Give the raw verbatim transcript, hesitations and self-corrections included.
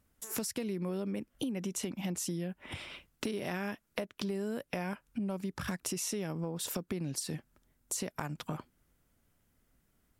forskellige måder, men en af de ting, han siger, det er, at glæde er, når vi praktiserer vores forbindelse til andre.